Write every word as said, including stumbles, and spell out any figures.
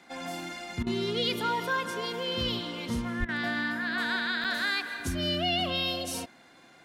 一座座金山。